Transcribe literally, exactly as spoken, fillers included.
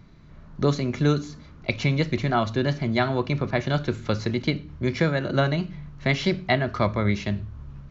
Those includes exchanges between our students and young working professionals to facilitate mutual learning, friendship and cooperation.